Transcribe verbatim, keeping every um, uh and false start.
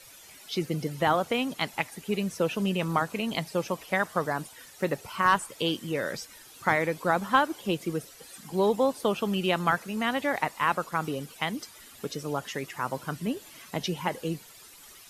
She's been developing and executing social media marketing and social care programs for the past eight years. Prior to Grubhub, Casey was global social media marketing manager at Abercrombie and Kent, which is a luxury travel company, and she had a